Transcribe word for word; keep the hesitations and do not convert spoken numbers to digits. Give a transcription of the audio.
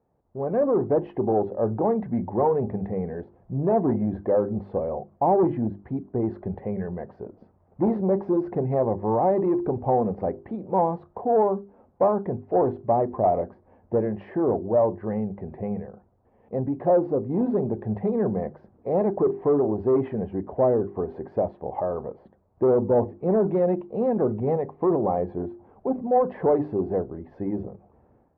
Whenever vegetables are going to be grown in containers, never use garden soil. Always use peat-based container mixes. These mixes can have a variety of components like peat moss, coir, bark, and forest byproducts that ensure a well-drained container. And because of using the container mix, adequate fertilization is required for a successful harvest. There are both inorganic and organic fertilizers with more choices every season.